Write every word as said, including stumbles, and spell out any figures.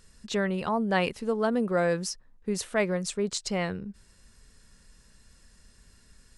journey all night through the lemon groves, whose fragrance reached him.